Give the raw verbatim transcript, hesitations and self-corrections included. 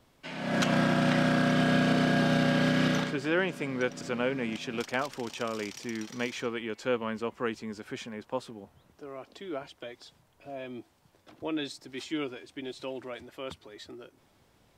So is there anything that as an owner you should look out for, Charlie, to make sure that your turbine's operating as efficiently as possible? There are two aspects. Um, one is to be sure that it's been installed right in the first place and that